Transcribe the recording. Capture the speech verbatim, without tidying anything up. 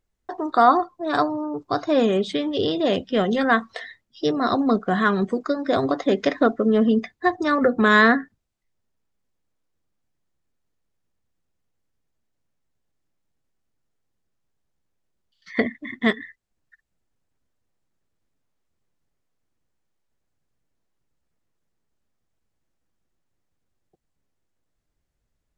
Không có. Nên ông có thể suy nghĩ để kiểu như là khi mà ông mở cửa hàng thú cưng thì ông có thể kết hợp được nhiều hình thức khác nhau được mà.